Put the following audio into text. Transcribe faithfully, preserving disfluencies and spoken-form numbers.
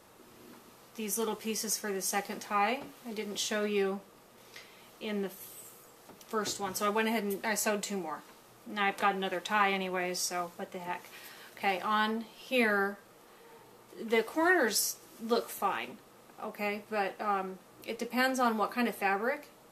these little pieces for the second tie. I didn't show you in the first one, so I went ahead and I sewed two more. Now I've got another tie anyways, so what the heck. Okay, on here, the corners look fine, okay, but um, it depends on what kind of fabric